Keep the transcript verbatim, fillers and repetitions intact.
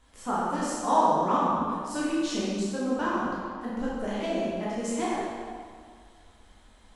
thought this all wrong, so he changed them about and put the hay at his head.